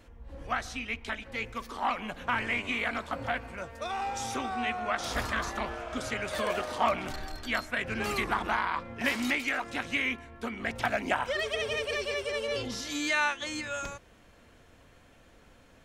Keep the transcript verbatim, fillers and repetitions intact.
Voici les qualités que Kron a léguées à notre peuple. Souvenez-vous à chaque instant que c'est le sang de Kron qui a fait de nous des barbares, les meilleurs guerriers de Metalania. J'y arrive.